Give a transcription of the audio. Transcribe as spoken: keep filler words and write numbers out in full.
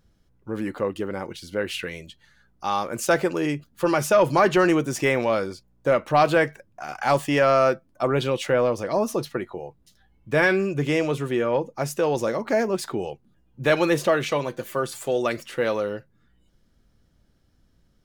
review code given out, which is very strange. Uh, and secondly, for myself, my journey with this game was the Project uh, Althea original trailer. I was like, oh, this looks pretty cool. Then the game was revealed. I still was like, okay, it looks cool. Then when they started showing like the first full length trailer,